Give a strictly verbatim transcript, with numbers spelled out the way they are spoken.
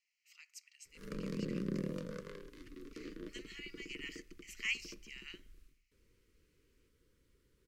fragt sie mir das nicht beliebig kann. Und dann habe ich mir gedacht, es reicht ja,